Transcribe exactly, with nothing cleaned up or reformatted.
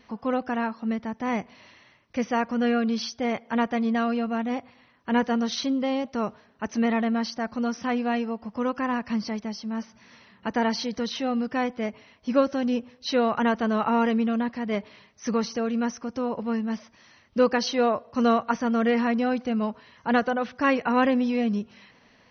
心から褒めたたえ、今朝このようにしてあなたに名を呼ばれ、あなたの神殿へと集められましたこの幸いを心から感謝いたします。新しい年を迎えて、日ごとに主をあなたの憐れみの中で過ごしておりますことを覚えます。どうか主をこの朝の礼拝においても、あなたの深い憐れみゆえに、